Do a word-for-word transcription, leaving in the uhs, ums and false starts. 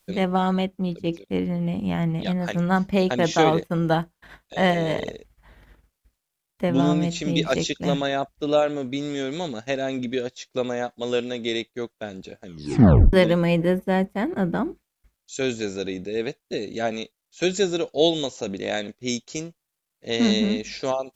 devam Katılıyorum. etmeyeceklerini yani Ya en hani azından hani pek adı şöyle altında eee, eee, devam bunun için bir etmeyecekler. açıklama yaptılar mı bilmiyorum ama herhangi bir açıklama yapmalarına gerek yok bence. Hani bunu Zarımaydı zaten adam. söz yazarıydı evet de yani söz yazarı olmasa bile yani Peyk'in Hı hı. eee, şu an